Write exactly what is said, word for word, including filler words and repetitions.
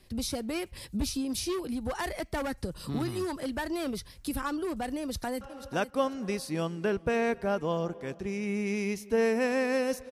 بالشباب باش يمشيوا لبؤر التوتر. واليوم البرنامج كيف عملوه برنامج قناة La condición del pecador que triste es